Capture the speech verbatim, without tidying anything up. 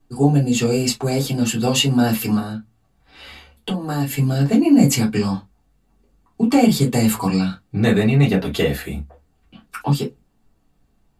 προηγούμενης ζωής που έχει να σου δώσει μάθημα, το μάθημα δεν είναι έτσι απλό. Ούτε έρχεται εύκολα. Ναι, δεν είναι για το κέφι. Όχι.